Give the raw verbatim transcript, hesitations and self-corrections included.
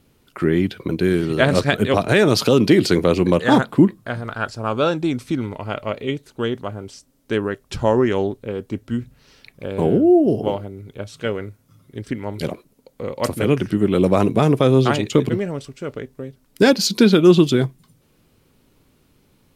great, men det ja, han, også, han, par, han har skrevet en del ting faktisk, åbenbart. Ja, ah, cool. Ja, han, altså, han har været en del film, og, og eighth grade var hans directorial øh, debut, øh, oh. hvor han ja, skrev en, en film om... Eller øh, forfatterdebut, eller var han, var han faktisk også instruktør på det? Nej, jeg mener, han var instruktør på eighth grade. Ja, det, det, det, det er så til, ja.